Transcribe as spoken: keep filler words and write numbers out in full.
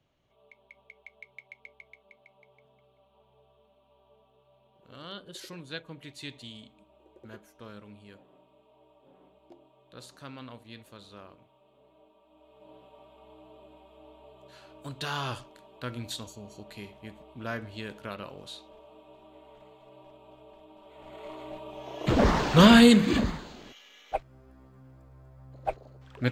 Ja, ist schon sehr kompliziert, die Map-Steuerung hier. Das kann man auf jeden Fall sagen. Und da, da ging es noch hoch. Okay, wir bleiben hier geradeaus. Nein!